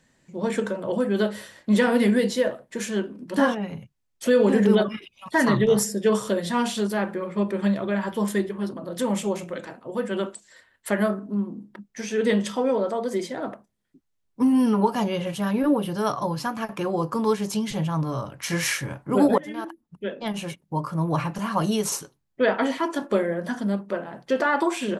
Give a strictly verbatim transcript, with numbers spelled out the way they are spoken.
我会去跟的，我会觉得你这样有点越界了，就是不太好。对所以我就对对，我觉得也是这样“站点”想的。这个词就很像是在，比如说，比如说你要跟人家坐飞机或者怎么的，这种事我是不会干的。我会觉得，反正嗯，就是有点超越我的道德底线了吧。嗯，我感觉也是这样，因为我觉得偶像他给我更多是精神上的支持。如对，果我真的要对，现实生活，可能我还不太好意思。对，而且他的本人，他可能本来就大家都是人，